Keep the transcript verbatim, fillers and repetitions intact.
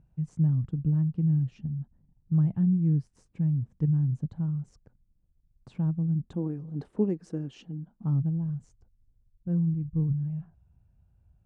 is now to blank inertion. My unused strength demands a task. Travel and toil and full exertion are the last. Only Bunaya.